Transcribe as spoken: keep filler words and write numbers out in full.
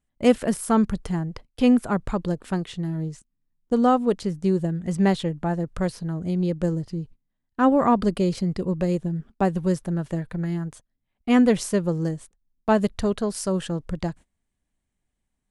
If, as some pretend, kings are public functionaries, the love which is due them is measured by their personal amiability, our obligation to obey them by the wisdom of their commands, and their civil list by the total social production.